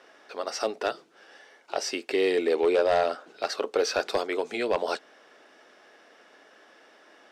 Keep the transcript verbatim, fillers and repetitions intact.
Semana Santa, así que le voy a dar la sorpresa a estos amigos míos. Vamos a